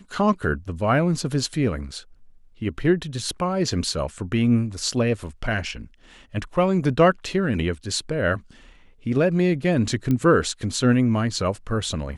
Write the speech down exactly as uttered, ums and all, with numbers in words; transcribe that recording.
conquered the violence of his feelings. He appeared to despise himself for being the slave of passion, and quelling the dark tyranny of despair, he led me again to converse concerning myself personally.